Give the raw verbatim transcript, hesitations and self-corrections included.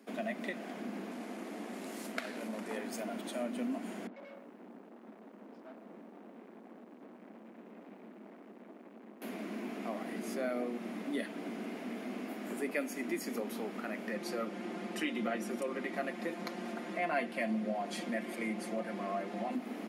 connected. I don't know there is enough charge or not. Alright, so yeah, as you can see, this is also connected. So three devices already connected, and I can watch Netflix, whatever I want.